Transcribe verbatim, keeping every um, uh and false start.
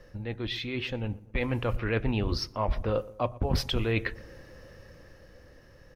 negotiation and payment of revenues of the apostolic